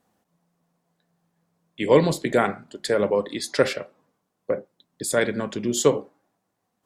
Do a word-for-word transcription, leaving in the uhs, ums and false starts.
He almost began to tell about East Tresham, but decided not to do so.